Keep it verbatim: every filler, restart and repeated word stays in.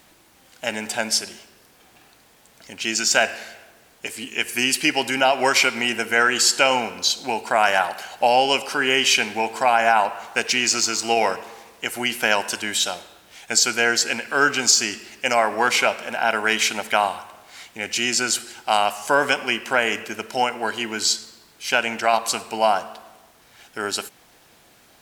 and intensity. And Jesus said, if, if these people do not worship me, the very stones will cry out. All of creation will cry out that Jesus is Lord if we fail to do so. And so there's an urgency in our worship and adoration of God. You know, Jesus uh, fervently prayed to the point where he was shedding drops of blood. There was a